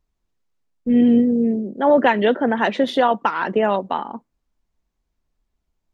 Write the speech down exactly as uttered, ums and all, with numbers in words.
嗯，那我感觉可能还是需要拔掉吧。